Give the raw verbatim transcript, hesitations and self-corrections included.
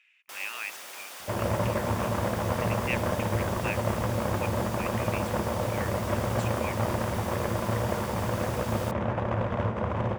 My eyes closed in an endeavor to reflect what my duties required as a survivor.